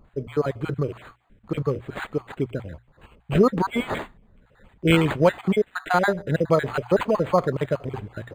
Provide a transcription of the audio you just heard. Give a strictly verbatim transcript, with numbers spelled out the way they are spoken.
It'd be like, good move. Good move. Let's go. Let's keep that here. Drew Brees is when he retired, and everybody's like, this motherfucker make up his mind.